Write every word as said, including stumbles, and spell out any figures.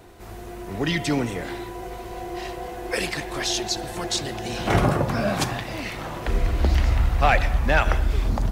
What are you doing here? Very good questions, unfortunately. Hide, now.